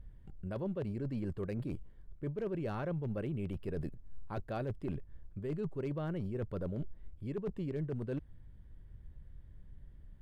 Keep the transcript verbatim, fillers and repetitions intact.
November இறுதியில் தொடங்கி பிப்ரவரி ஆரம்பம் வரை நீடிக்கிறது. அக்காலத்தில் வெகு குறைவான ஈரப்பதமும் இருபத்தி இரண்டு முதல்